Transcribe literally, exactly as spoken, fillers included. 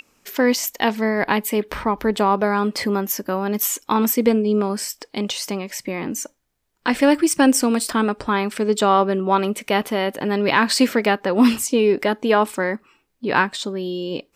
first ever, I'd say, proper job around two months ago, and it's honestly been the most interesting experience. I feel like we spend so much time applying for the job and wanting to get it, and then we actually forget that once you get the offer, you actually